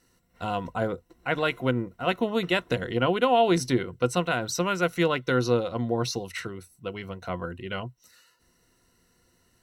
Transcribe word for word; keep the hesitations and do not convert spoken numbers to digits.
Um, I I like when I like when we get there. You know, we don't always do, but sometimes sometimes I feel like there's a, a morsel of truth that we've uncovered. You know.